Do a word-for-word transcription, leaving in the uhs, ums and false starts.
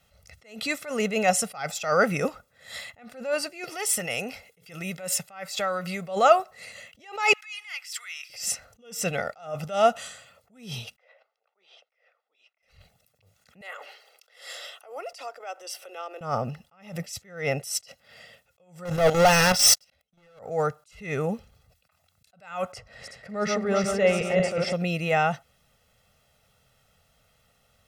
Thank you for leaving us a five-star review. And for those of you listening, if you leave us a five-star review below, you might be next week's listener of the week. Week, week. Now, I want to talk about this phenomenon I have experienced over the last year or two about commercial real estate and social media.